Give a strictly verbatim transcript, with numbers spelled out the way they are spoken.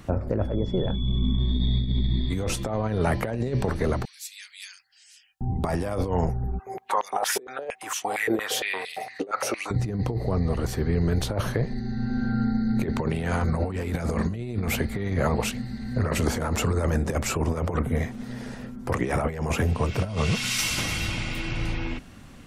de la fallecida. Yo estaba en la calle porque la policía había vallado toda la escena y fue en ese lapsus de tiempo cuando recibí un mensaje que ponía no voy a ir a dormir, no sé qué, algo así. Era una situación absolutamente absurda porque, porque ya la habíamos encontrado, ¿no?